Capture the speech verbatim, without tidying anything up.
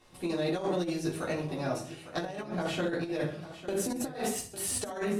and I don't really use it for anything else. And I don't have sugar either. But since I started